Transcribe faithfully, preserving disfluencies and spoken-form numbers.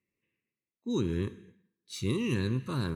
故云：秦人半